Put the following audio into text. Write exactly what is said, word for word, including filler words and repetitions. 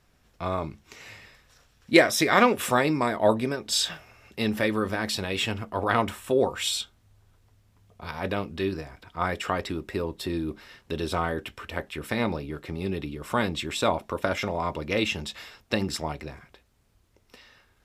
Um, yeah, see, I don't frame my arguments in favor of vaccination around force. I don't do that. I try to appeal to the desire to protect your family, your community, your friends, yourself, professional obligations, things like that.